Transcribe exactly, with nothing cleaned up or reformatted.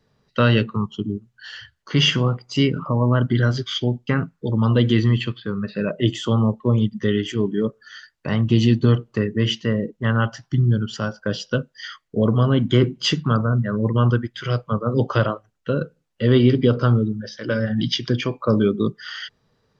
Daha yakın oturuyorum. Kış vakti havalar birazcık soğukken ormanda gezmeyi çok seviyorum. Mesela eksi on on yedi derece oluyor. Ben gece dörtte, beşte yani artık bilmiyorum saat kaçta. Ormana ge- çıkmadan yani ormanda bir tur atmadan o karanlıkta eve gelip yatamıyordum mesela. Yani içimde çok kalıyordu.